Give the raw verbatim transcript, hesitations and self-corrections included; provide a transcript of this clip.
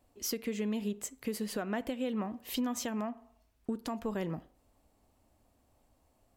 ce que je mérite, que ce soit matériellement, financièrement ou temporellement.